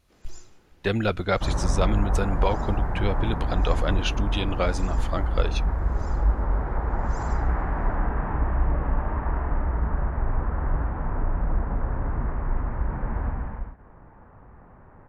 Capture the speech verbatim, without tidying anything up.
Demmler begab sich zusammen mit seinem Baukondukteur Willebrand auf eine Studienreise nach Frankreich.